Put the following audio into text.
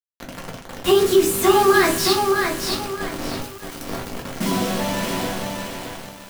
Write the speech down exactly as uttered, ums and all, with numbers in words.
Thank you so much. So much.